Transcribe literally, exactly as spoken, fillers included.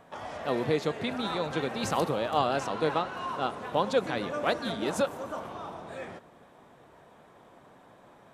那吴佩秋拼命用这个低扫腿啊来扫对方，那黄振凯也还以颜色。